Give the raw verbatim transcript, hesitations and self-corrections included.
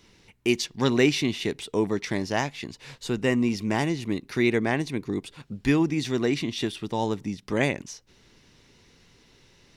It's relationships over transactions. So then these management, creator management groups build these relationships with all of these brands.